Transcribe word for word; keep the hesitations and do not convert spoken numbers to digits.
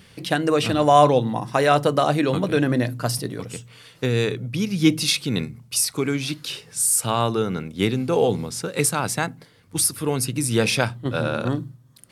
kendi başına Aha. var olma, hayata dahil olma okay. dönemini kastediyoruz. Okay. Ee, bir yetişkinin psikolojik sağlığının yerinde olması esasen bu sıfır on sekiz yaşa e,